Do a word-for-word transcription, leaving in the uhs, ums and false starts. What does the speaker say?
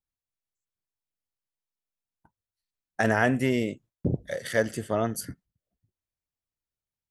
انا عندي خالتي فرنسا.